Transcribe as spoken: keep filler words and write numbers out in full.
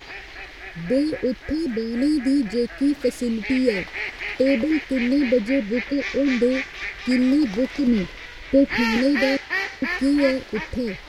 ते उत्थै बौह्ने दी जेह्की फैसिलिटी ऐ, टेबल किन्ने बजे बुक होंदे, किन्ने बुक न, ते खाने दा केह् ऐ उत्थै?